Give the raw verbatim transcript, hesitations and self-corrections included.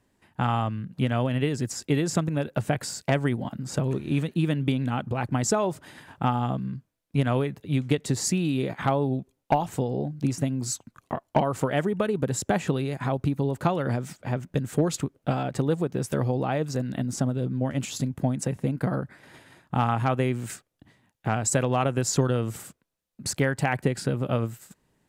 Um, you know, and it is, it's, it is something that affects everyone. So even, even being not black myself, um, you know, it, you get to see how awful these things are, are for everybody, but especially how people of color have, have been forced uh, to live with this their whole lives. And, and some of the more interesting points, I think, are uh, how they've uh, said a lot of this sort of scare tactics of, of